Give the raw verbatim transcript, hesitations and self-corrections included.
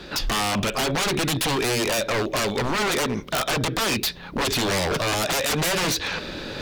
Uh, but I want to get into a, a, a, a really a, a debate with you all, uh, and that is